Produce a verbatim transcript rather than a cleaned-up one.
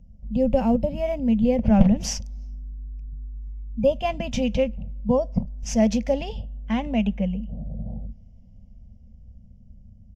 due to outer ear and mid ear problems, they can be treated both surgically and medically.